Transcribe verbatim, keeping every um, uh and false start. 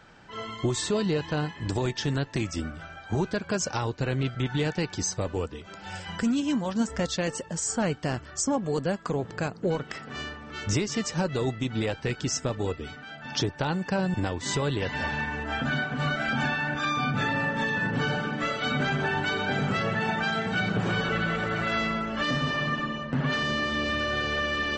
Усё лета двойчы на тыдзень. Гутарка з аўтарамі бібліятэкі «Свабоды». Кнігі можна скачаць з сайта свабода кропка орг. дзесяць гадоў бібліятэкі «Свабоды». Чытанка на ўсё лета.